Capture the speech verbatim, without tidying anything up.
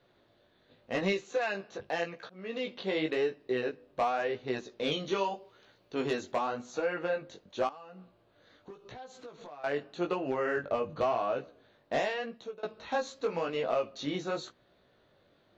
And he sent and communicated it by his angel to his bondservant John, who testified to the word of God and to the testimony of Jesus.